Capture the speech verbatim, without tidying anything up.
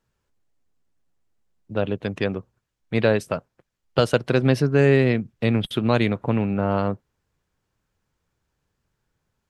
Dale, te entiendo. Mira esta. Pasar tres meses de, en un submarino con una